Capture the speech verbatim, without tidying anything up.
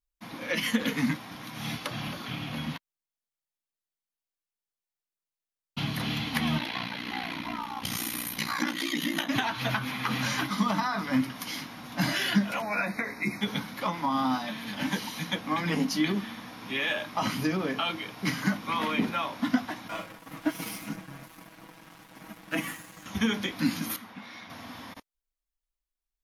What happened? I don't want to hurt you. Come on. You want me to hit you? Yeah. I'll do it. Okay. Oh, wait, no.